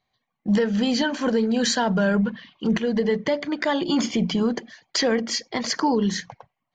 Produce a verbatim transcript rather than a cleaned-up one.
The vision for the new suburb included a technical institute, church and schools.